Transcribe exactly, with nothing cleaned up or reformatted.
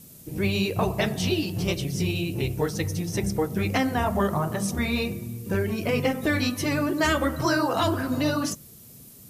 three O M G, can't you see? eight, four, six, two, six, four, three, and now we're on a spree. thirty-eight and thirty-two, now we're blue, oh who knew?